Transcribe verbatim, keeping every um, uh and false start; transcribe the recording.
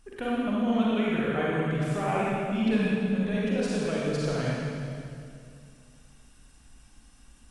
but come a moment later I would be fried, eaten, and digested by this time.